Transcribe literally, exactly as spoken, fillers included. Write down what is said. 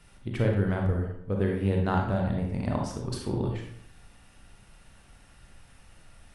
He tried to remember whether he had not done anything else that was foolish.